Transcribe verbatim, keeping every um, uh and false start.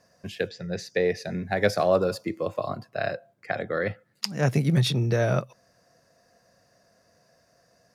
relationships in this space. And I guess all of those people fall into that category. I think you mentioned uh,